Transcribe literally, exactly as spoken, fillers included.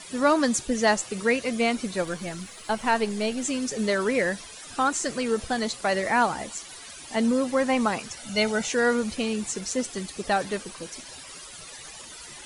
The Romans possessed the great advantage over him of having magazines in their rear, constantly replenished by their allies, and move where they might, they were sure of obtaining subsistence without difficulty.